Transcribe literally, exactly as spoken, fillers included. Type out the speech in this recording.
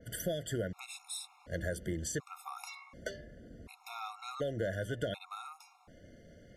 far too ambitious and has been simplified. It no longer has a dynamo